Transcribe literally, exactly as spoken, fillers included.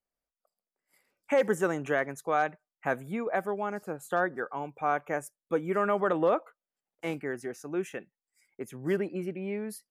Hey Brazilian Dragon Squad, have you ever wanted to start your own podcast but you don't know where to look? Anchor is your solution. It's really easy to use,